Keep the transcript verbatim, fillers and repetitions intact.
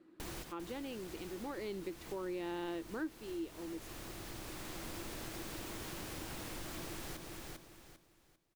Tom Jennings, Andrew Morton, Victoria Murphy, Ole Miss